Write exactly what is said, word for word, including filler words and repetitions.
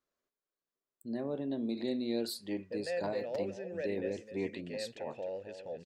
Never in a million years did this guy think they were creating a sport.